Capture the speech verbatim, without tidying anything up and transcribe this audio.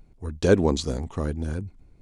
"We're dead ones then," cried Ned.